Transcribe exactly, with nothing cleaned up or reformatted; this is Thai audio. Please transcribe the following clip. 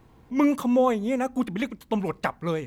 มึงขโมยอย่างนี้นะกูจะไปเรียกตำรวจจับเลย